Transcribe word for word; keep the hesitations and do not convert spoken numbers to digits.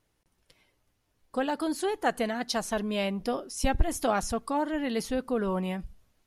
Con la consueta tenacia Sarmiento si apprestò a soccorrere le sue colonie.